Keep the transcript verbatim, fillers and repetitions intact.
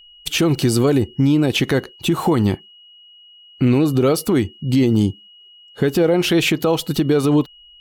Девчонки звали не иначе как Тихоня. Ну, здравствуй, гений. Хотя раньше я считал, что тебя зовут